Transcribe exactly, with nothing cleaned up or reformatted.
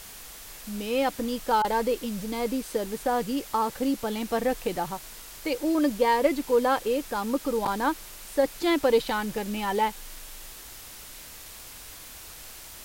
में अपनी कारा दे इंजनै दी सर्विसा गी आखरी पलें पर रक्खे दा हा, ते हून गैरज कोला एह् कम्म करोआना सच्चैं परेशान करने आह्‌ला ऐ।